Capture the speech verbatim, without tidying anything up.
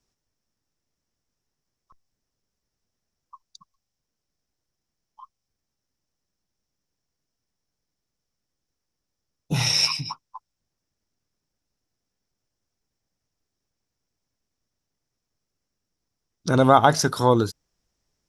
انا بقى عكسك خالص.